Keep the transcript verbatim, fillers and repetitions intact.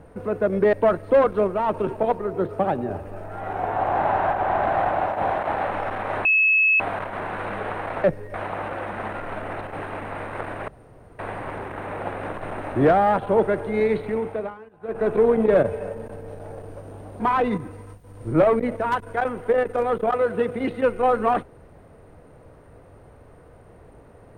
També per tots els altres pobles d'Espanya. Ja sóc aquí, ciutadans de Catalunya. Mai la unitat que han fet a les hores difícils de les nostres